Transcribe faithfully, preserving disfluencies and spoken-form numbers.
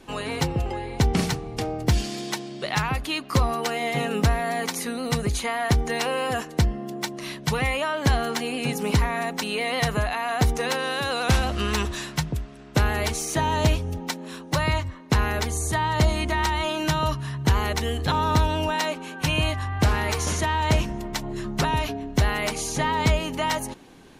But I keep going back to the chapter where your love leaves me happy ever after. Mm. By your side, where I reside, I know I belong right here by your side, right by your side. That's